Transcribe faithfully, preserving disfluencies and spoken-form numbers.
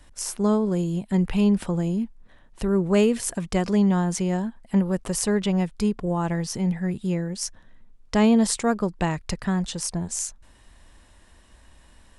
slowly and painfully, through waves of deadly nausea and with the surging of deep waters in her ears, Diana struggled back to consciousness.